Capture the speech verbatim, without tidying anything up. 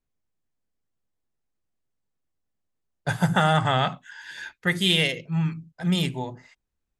Aham. Porque, hum, amigo.